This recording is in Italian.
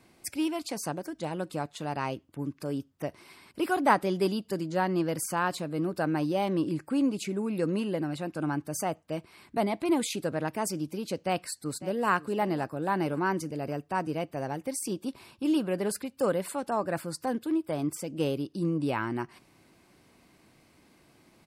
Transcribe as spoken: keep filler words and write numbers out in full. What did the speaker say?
Scriverci a sabatogiallo chiocciola rai punto it. Ricordate il delitto di Gianni Versace avvenuto a Miami il quindici luglio millenovecentonovantasette? Bene, è appena uscito per la casa editrice Textus dell'Aquila, nella collana I romanzi della realtà diretta da Walter Siti, il libro dello scrittore e fotografo statunitense Gary Indiana.